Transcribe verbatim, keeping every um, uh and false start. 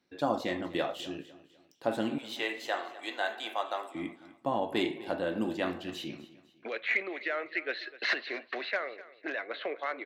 赵先生表示，他曾预先向云南地方当局报备他的怒江之行。我去怒江这个事事情不像那两个送花女